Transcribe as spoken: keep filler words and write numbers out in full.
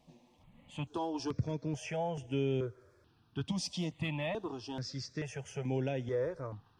Ce temps où je prends conscience de, de tout ce qui est ténèbres, j'ai insisté sur ce mot-là hier,